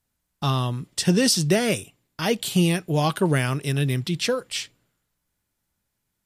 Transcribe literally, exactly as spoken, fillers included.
Um, to this day, I can't walk around in an empty church.